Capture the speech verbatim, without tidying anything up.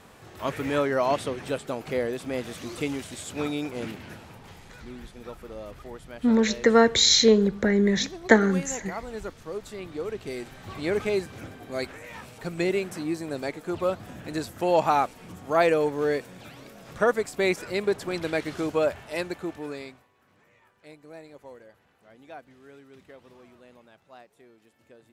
Unfamiliar also just don't care. This man just continuously swinging and he's gonna go for the forward smash. Может, ты вообще не поймешь танцы. Goblin is approaching Yodake. Yodake is like committing to using the Mecha Koopa and just full hop right over it. Perfect space in between the Mecha Koopa and the Koopaling, and landing up over there. Right, and you gotta be really, really careful the way you land on that plat too, just because